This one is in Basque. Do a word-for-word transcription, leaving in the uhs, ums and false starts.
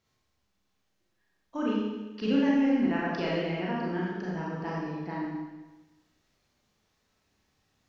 Hori kirolariaren erabakia dela erabat onartuta dago taldeetan.